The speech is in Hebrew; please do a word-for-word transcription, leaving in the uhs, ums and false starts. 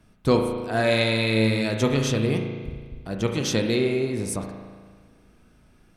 טוב, הג'וקר שלי, הג'וקר שלי זה שחק...